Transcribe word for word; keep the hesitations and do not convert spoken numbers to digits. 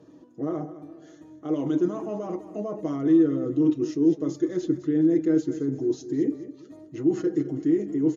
Voilà. Alors maintenant, on va, on va parler euh, d'autre chose parce qu'elle se plaignait qu'elle se fait ghoster. Je vous fais écouter et au